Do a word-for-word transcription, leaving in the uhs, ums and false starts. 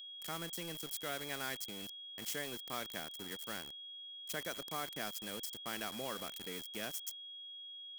commenting and subscribing on iTunes, and sharing this podcast with your friends. Check out the podcast notes to find out more about today's guests.